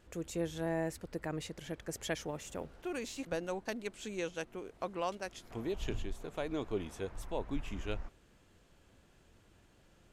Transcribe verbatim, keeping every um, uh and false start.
Czucie, że spotykamy się troszeczkę z przeszłością. Turyści będą chętnie przyjeżdżać tu oglądać. Powietrze czyste, fajne okolice, spokój, cisza.